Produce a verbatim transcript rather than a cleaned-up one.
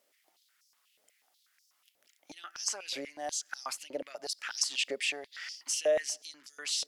You know, as I was reading this, I was thinking about this passage of scripture. It says in verse